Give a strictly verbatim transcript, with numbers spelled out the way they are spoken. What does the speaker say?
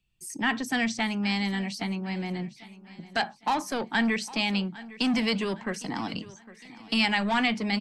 not just understanding men and understanding women, and but also understanding individual personalities. And I wanted to mention